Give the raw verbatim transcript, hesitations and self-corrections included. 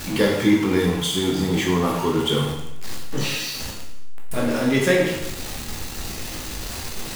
get people in to do things you're not good at doing. And, and you think